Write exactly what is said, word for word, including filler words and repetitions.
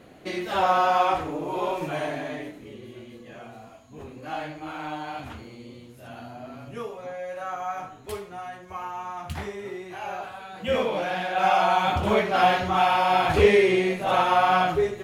Nhô